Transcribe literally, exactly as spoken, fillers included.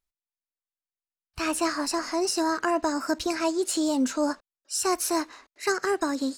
大家好像很喜欢二宝和平海一起演出，下次让二宝也